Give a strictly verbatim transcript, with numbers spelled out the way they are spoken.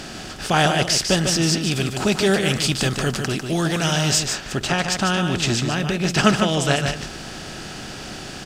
file expenses even quicker and keep them perfectly organized for tax time, which is my biggest downfall, is that